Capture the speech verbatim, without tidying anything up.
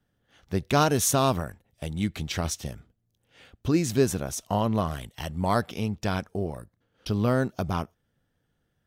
that God is sovereign and you can trust him. Please visit us online at mark inc dot org to learn about